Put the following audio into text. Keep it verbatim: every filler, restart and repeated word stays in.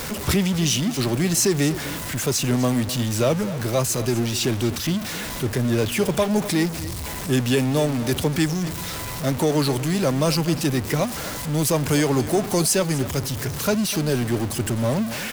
privilégie aujourd'hui le C V, plus facilement utilisable grâce à des logiciels de tri de candidatures par mots-clés. Eh bien non, détrompez-vous. Encore aujourd'hui, la majorité des cas, nos employeurs locaux conservent une pratique traditionnelle du recrutement